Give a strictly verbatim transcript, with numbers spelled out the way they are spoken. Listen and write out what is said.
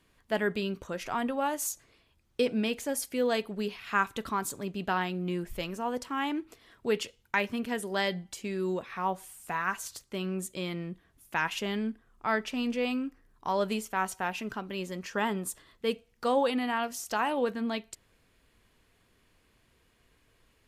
that are being pushed onto us, it makes us feel like we have to constantly be buying new things all the time, which I think has led to how fast things in fashion are changing. All of these fast fashion companies and trends, they go in and out of style within like